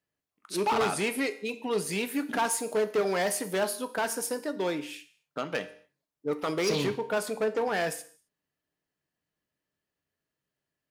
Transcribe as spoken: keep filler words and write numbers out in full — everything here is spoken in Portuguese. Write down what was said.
Inclusive, inclusive o K cinquenta e um S versus o K sessenta e dois. Também. Eu também Sim. indico o K cinquenta e um S.